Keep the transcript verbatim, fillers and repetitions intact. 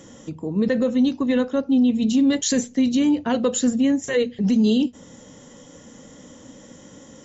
My tego wyniku wielokrotnie nie widzimy przez tydzień albo przez więcej dni.